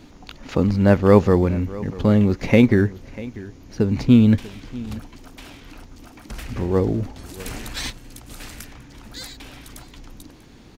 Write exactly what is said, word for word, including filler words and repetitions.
Fun's never over when you're playing with Kanker. seventeen. Bro.